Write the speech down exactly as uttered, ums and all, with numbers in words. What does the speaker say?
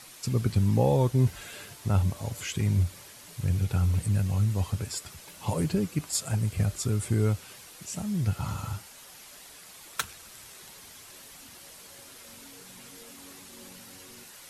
aber bitte morgen nach dem Aufstehen, wenn du dann in der neuen Woche bist. Heute gibt's eine Kerze für Sandra.